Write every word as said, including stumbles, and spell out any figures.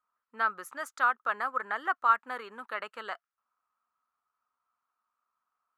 நான் business start பண்ண ஒரு நல்ல பார்ட்னர் இன்னும் கிடைக்கல.